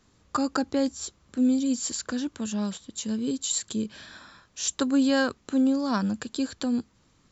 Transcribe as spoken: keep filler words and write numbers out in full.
как опять помириться, скажи пожалуйста человеческий чтобы я поняла на каких там